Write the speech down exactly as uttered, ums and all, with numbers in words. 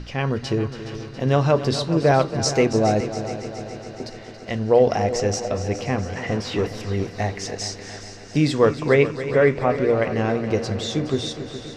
camera to, and they'll help to smooth out and stabilize and roll axis of the camera, hence your three axis. These work great, very popular right now. You can get some super